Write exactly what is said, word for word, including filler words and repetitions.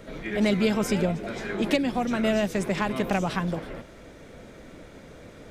en el viejo sillón. Y qué mejor manera de festejar que trabajando.